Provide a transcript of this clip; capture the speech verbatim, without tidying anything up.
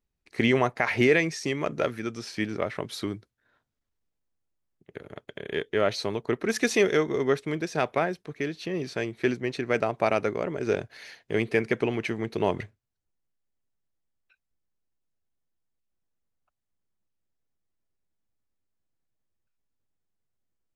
Cria uma carreira em cima da vida dos filhos, eu acho um absurdo. Eu, eu acho isso uma loucura. Por isso que, assim, eu, eu gosto muito desse rapaz, porque ele tinha isso. Aí, infelizmente, ele vai dar uma parada agora, mas é, eu entendo que é pelo motivo muito nobre.